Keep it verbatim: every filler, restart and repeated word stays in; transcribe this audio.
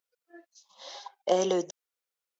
Elle